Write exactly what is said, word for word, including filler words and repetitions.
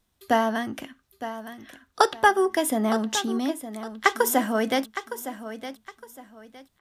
Spávanka. Spávanka. Od pavúka sa naučíme, ako sa hojdať, ako sa hojdať, ako sa hojdať.